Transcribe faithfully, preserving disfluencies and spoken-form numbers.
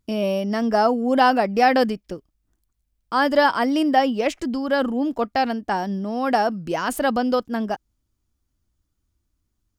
ಏ ನಂಗ ಊರಾಗ್ ಅಡ್ಡ್ಯಾಡದಿತ್ತು ಆದ್ರ ಅಲ್ಲಿಂದ ಎಷ್ಟ್ ದೂರ ರೂಮ್ ಕೊಟ್ಟಾರಂತ ನೋಡ ಬ್ಯಾಸ್ರ ಬಂದೋತ್ ನಂಗ.